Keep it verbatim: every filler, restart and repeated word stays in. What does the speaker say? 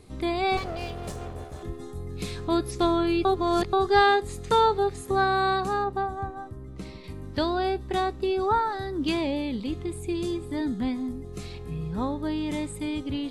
Od svojho bogactvo vo sláva. Dole pratил ангели, ты си за мен. И овой ресе грижи.